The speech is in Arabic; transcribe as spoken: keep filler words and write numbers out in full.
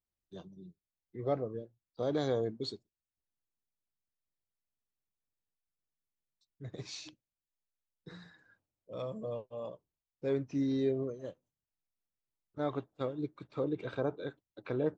يعني يجرب يعني سؤال هيتبسط. ماشي. آه. آه. طيب انتي، انا كنت هقول لك كنت هقول لك اخرات أك- اكلات